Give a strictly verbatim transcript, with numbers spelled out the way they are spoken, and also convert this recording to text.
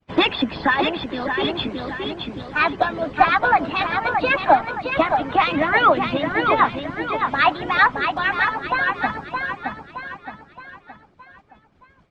Six exciting, exciting features. Abnormal travel and Hansel and Jekyll. Captain Kangaroo and Ginger Duck. Mighty Mouse, Mighty Mouse, Mighty Mouse.